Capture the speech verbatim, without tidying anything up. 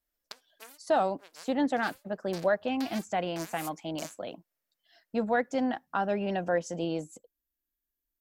So students are not typically working and studying simultaneously. You've worked in other universities